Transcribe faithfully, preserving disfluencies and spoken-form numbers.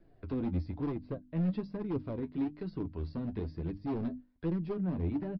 Di sicurezza è necessario fare clic sul pulsante Selezione per aggiornare i dati